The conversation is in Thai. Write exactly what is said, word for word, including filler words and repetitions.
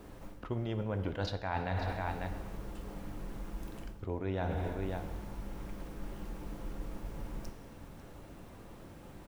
พรุ่งนี้มันวันหยุดราชการนะราชการนะรู้หรือยังรู้หรือยัง